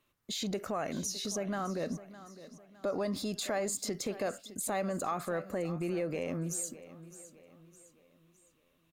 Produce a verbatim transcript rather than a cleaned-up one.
she declines. She's like, no, I'm good. But when he tries to take up Simon's offer of playing video games,